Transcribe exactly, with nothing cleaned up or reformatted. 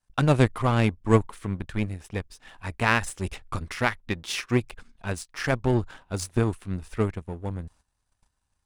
Another cry broke from between his lips, a ghastly, contracted shriek, as treble as though from the throat of a woman.